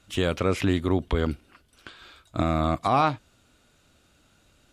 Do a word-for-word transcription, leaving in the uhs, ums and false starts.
те отраслей группы А,